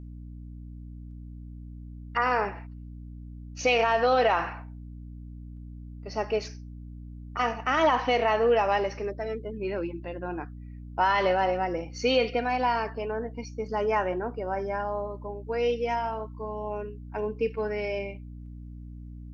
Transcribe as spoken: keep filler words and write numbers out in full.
Ah, segadora. O sea, que es... Ah, ah, la cerradura, vale, es que no te había entendido bien, perdona. Vale, vale, vale. Sí, el tema de la que no necesites la llave, ¿no? Que vaya o con huella o con algún tipo de...